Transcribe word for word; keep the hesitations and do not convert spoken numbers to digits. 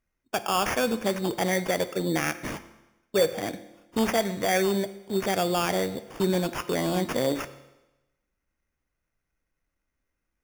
but also because you energetically match with him. He's had very, he's had a lot of human experiences,